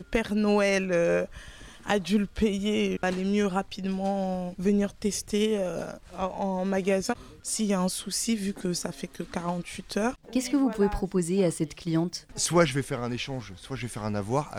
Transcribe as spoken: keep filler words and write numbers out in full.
Père Noël euh, a dû le payer. Il valait mieux rapidement venir tester euh, en magasin s'il y a un souci, vu que ça fait que quarante-huit heures. Qu'est-ce que vous pouvez proposer à cette cliente ? Soit je vais faire un échange, soit je vais faire un avoir.